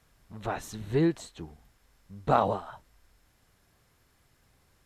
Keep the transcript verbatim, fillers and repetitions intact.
Was willst du, Bauer?